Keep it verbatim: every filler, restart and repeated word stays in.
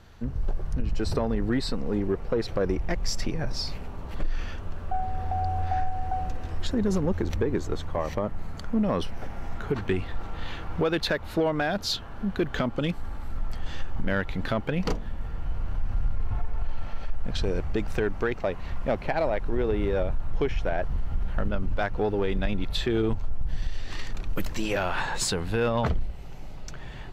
It was just only recently replaced by the X T S. Actually, it doesn't look as big as this car, but who knows? Could be. WeatherTech floor mats, good company, American company. Actually, that big third brake light. You know, Cadillac really uh, pushed that. I remember back all the way in ninety-two with the uh, Seville.